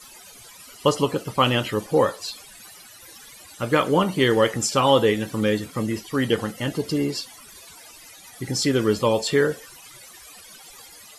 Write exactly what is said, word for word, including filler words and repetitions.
Let's look at the financial reports. I've got one here where I consolidate information from these three different entities. You can see the results here.